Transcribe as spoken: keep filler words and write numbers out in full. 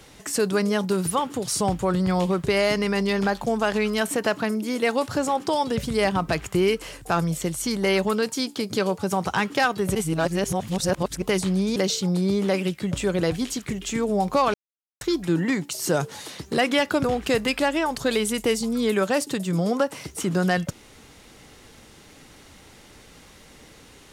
Taxe douanière de vingt pour cent pour l'Union européenne. Emmanuel Macron va réunir cet après-midi les représentants des filières impactées. Parmi celles-ci, l'aéronautique qui représente un quart des États-Unis, la chimie, l'agriculture et la viticulture ou encore de luxe. La guerre comme donc déclarée entre les États-Unis et le reste du monde. Si Donald